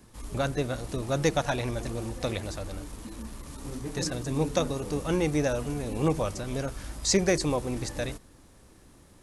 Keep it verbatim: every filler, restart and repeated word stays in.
गद्य त्यो गद्य कथा लेख्ने मान्छेले बरु मुक्तक लेख्न सक्दैन त्यसकारण चाहिँ मुक्तकहरू त्यो अन्य विधाहरू पनि हुनुपर्छ मेरो सिक्दैछु म पनि बिस्तारै